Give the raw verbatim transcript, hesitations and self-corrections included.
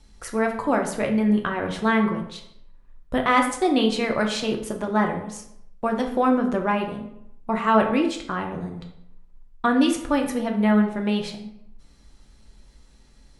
were of course written in the Irish language, but as to the nature or shapes of the letters, or the form of the writing, or how it reached Ireland, on these points we have no information.